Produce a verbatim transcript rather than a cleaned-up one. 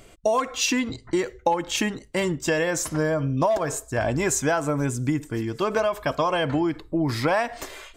Очень и очень интересные новости. Они связаны с битвой ютуберов, которая будет уже